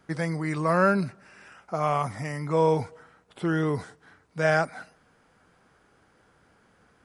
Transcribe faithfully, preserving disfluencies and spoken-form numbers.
everything we learn uh, and go through that.